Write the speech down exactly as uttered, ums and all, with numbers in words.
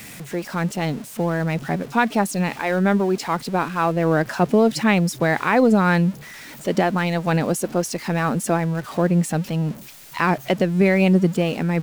free content for my private podcast. And I, I remember we talked about how there were a couple of times where I was on the deadline of when it was supposed to come out. And so I'm recording something at, at the very end of the day and my